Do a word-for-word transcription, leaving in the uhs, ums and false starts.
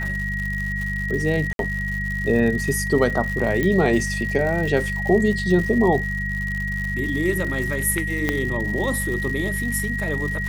Pois é, então. É, não sei se tu vai estar por aí, mas fica, já fica o convite de antemão. Beleza, mas vai ser no almoço? Eu tô bem afim sim, cara. Eu vou estar